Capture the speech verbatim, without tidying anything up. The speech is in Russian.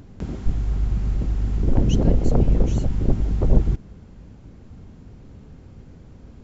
что не смеешься